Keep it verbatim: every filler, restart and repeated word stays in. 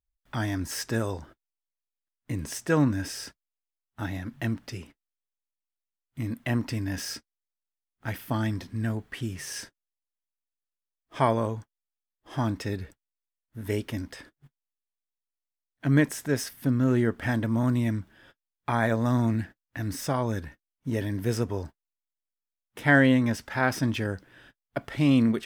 I am still. In stillness, I am empty. In emptiness, I find no peace. Hollow, haunted, vacant. Amidst this familiar pandemonium, I alone am solid, yet invisible, carrying as passenger a pain which